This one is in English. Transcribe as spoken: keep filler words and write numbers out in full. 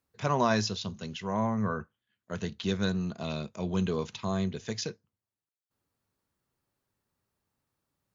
penalized if something's wrong, or are they given a, a window of time to fix it?